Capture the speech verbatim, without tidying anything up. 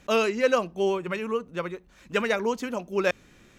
เออเหี้ยเรื่องของกูอย่ามายุ่งรู้อย่ามาอย่ามาอยากรู้ชีวิตของกูเลย